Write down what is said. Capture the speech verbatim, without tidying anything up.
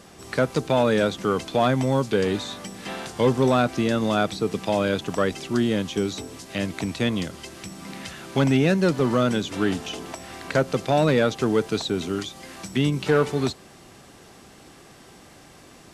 Cut the polyester, apply more base, overlap the end laps of the polyester by three inches, and continue. When the end of the run is reached, cut the polyester with the scissors, being careful to